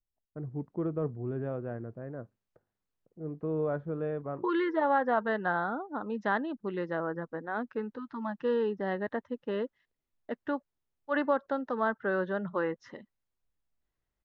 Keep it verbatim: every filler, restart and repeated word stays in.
মানে হুট করে তো আর ভুলে যাওয়া যায় না, তাই না? কিন্তু আসলে বান- ভুলে যাওয়া যাবে না, আমি জানি ভুলে যাওয়া যাবে না, কিন্তু তোমাকে এই জায়গাটা থেকে একটু পরিবর্তন তোমার প্রয়োজন হয়েছে।